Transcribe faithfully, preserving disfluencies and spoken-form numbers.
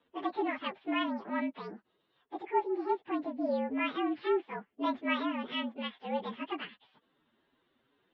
that I could not help smiling at one thing, that according to his point of view, my own counsel meant my own and Master Ribbon Huckaback's.